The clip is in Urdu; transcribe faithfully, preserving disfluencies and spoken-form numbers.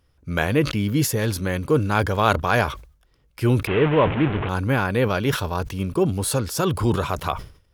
میں نے ٹی وی سیلز مین کو ناگوار پایا کیونکہ وہ اپنی دکان میں آنے والی خواتین کو مسلسل گھور رہا تھا۔